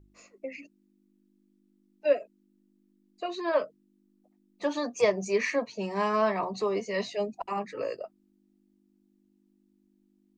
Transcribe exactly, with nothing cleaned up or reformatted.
对，就是就是剪辑视频啊，然后做一些宣发之类的。